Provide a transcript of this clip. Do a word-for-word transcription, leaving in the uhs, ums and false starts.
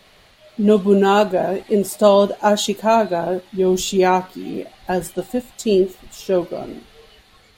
Nobunaga installed Ashikaga Yoshiaki as the fifteenth shogun.